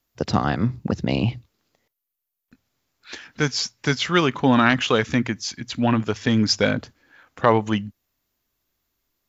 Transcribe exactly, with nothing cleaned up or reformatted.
the time with me. That's that's really cool, and actually I think it's it's one of the things that probably